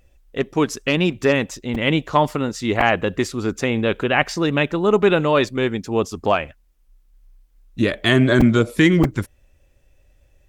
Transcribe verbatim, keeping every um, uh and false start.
it puts any dent in any confidence you had that this was a team that could actually make a little bit of noise moving towards the play. Yeah, and, and the thing with the